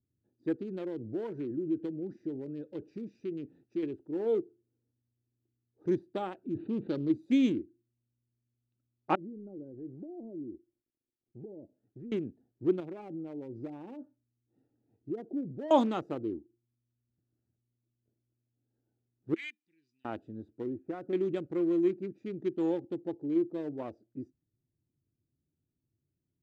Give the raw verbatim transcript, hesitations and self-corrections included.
Святий народ Божий, люди тому, що вони очищені через кров Христа Ісуса Месії. А Він належить Богові, бо Він виноградна лоза, яку Бог насадив. Ви призначені сповіщати людям про великі вчинки того, хто покликав вас із